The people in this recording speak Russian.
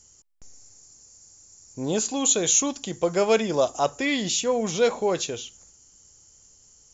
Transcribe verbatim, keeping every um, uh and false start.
не слушай шутки поговорила а ты еще уже хочешь